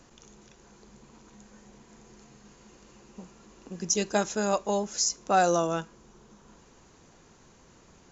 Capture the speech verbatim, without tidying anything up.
где кафе оф сипайлово